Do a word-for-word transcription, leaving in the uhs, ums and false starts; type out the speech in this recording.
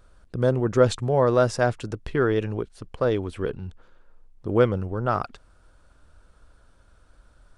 The men were dressed more or less after the period in which the play was written. The women were not.